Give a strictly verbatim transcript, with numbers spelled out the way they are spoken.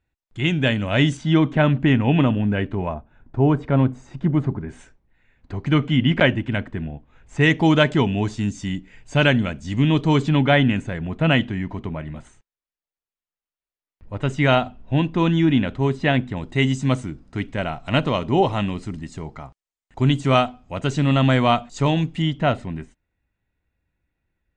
現代の アイシーオー キャンペーンの主な問題とは、投資家の知識不足です。時々理解できなくても、成功だけを盲信し、さらには自分の投資の概念さえ持たないということもあります。私が本当に有利な投資案件を提示しますと言ったら、あなたはどう反応するでしょうか。こんにちは。私の名前はショーン・ピーターソンです。